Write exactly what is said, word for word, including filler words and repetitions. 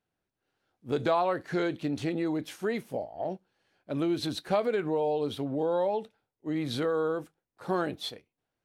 The dollar could continue its free fall and lose its coveted role as the world reserve currency.